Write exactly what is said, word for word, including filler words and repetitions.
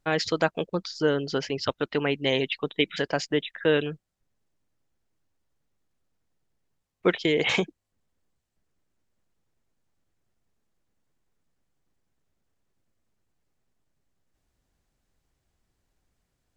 a estudar com quantos anos, assim, só pra eu ter uma ideia de quanto tempo você tá se dedicando? Porque,